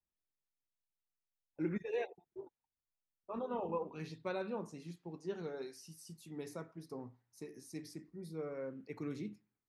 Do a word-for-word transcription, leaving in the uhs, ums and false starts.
Le but derrière, non, non, non, on ne rejette pas la viande. C'est juste pour dire, euh, si, si tu mets ça plus dans. C'est c'est- c'est plus euh, écologique.